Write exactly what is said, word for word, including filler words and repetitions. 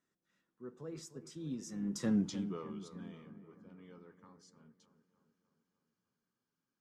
Replace the T's in Tim Tebow's name with any other consonant.